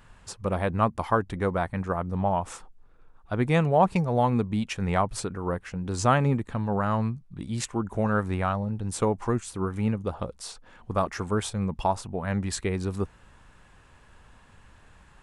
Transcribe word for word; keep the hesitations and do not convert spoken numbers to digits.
but I had not the heart to go back and drive them off. I began walking along the beach in the opposite direction, designing to come around the eastward corner of the island and so approach the ravine of the huts without traversing the possible ambuscades of the